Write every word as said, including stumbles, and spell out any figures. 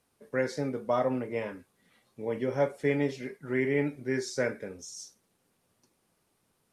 pressing the button again when you have finished reading this sentence.